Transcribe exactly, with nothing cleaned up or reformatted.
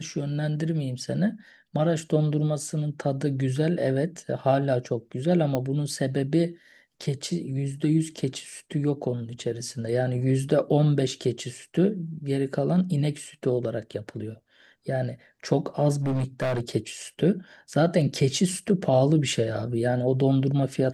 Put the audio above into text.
yönlendirmeyeyim seni. Maraş dondurmasının tadı güzel, evet, hala çok güzel ama bunun sebebi keçi, yüzde yüz keçi sütü yok onun içerisinde. Yani yüzde on beş keçi sütü, geri kalan inek sütü olarak yapılıyor. Yani çok az bir miktarı keçi sütü. Zaten keçi sütü pahalı bir şey abi. Yani o dondurma fiyatı